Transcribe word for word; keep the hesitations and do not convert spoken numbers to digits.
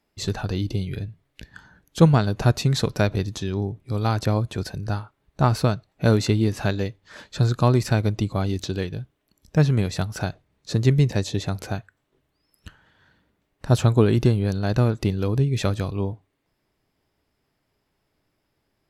是他的伊甸园，种满了他亲手栽培的植物，有辣椒、九层大、大蒜，还有一些叶菜类，像是高丽菜跟地瓜叶之类的，但是没有香菜，神经病才吃香菜。他穿过了伊甸园，来到了顶楼的一个小角落。